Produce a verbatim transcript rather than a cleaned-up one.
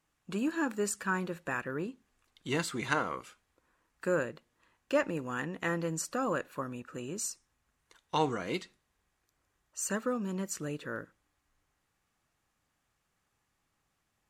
Do you have this kind of battery? Yes, we have. Good. Get me one and install it for me, please. All right. Several minutes later.